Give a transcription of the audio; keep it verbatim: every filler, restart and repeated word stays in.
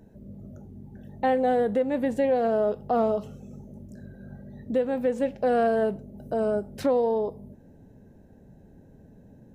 and uh, they may visit uh, uh, they may visit uh, uh, through